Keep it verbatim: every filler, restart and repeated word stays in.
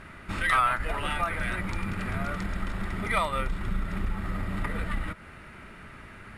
Alright. Look at all those.